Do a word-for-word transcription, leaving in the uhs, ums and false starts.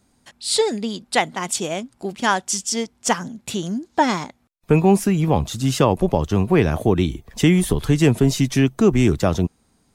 顺利赚大钱，股票支支涨停板。本公司以往之绩效不保证未来获利，且与所推荐分析之个别有价证